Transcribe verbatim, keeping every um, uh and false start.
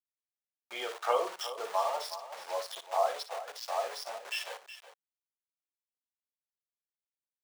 He approached the mast and was surprised at the size and the shape.